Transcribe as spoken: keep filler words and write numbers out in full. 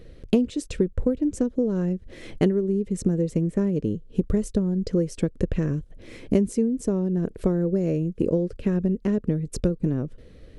Anxious to report himself alive and relieve his mother's anxiety, he pressed on till he struck the path, and soon saw not far away the old cabin Abner had spoken of.